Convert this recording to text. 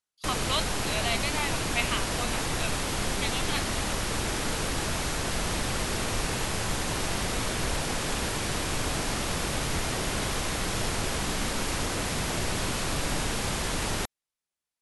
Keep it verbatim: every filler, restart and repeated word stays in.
ขับรถหรืออะไรก็ได้แบบไปหาคนอ่ะแบบอย่างนั้นอ่ะ